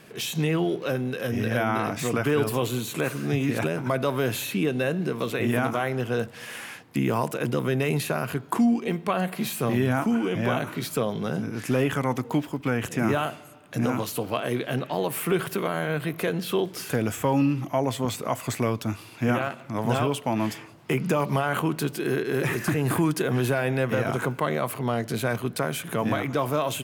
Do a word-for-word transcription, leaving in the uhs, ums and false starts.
sneeuw en, en, ja, en het beeld, beeld was het slecht, niet ja. slecht. Maar dat we C N N, dat was een ja. van de weinigen die je had. En dat we ineens zagen koe in Pakistan. Ja. Koe in ja. Pakistan. Hè? Het leger had een coup gepleegd, ja. ja. En dat ja. was toch wel even. En alle vluchten waren gecanceld. Telefoon, alles was afgesloten. Ja, ja. dat was nou, heel spannend. Ik dacht, maar goed, het, uh, het ging goed. En we, zijn, uh, we ja. hebben de campagne afgemaakt en zijn goed thuisgekomen. Ja. Maar ik dacht wel, als